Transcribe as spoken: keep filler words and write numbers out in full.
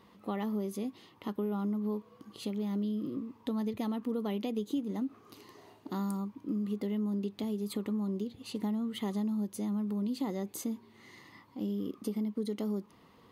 করা হয়েছে ঠাকুরের অন্নভোগ হিসাবে। আমি তোমাদেরকে আমার পুরো বাড়িটা দেখিয়ে দিলাম, ভিতরের মন্দিরটা, এই যে ছোট মন্দির, সেখানেও সাজানো হচ্ছে, আমার বোনই সাজাচ্ছে এই যেখানে পুজোটা হচ্ছে।